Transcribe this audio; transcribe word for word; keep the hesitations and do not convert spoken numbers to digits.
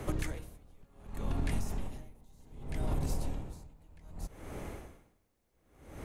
I pray for you, I go miss me.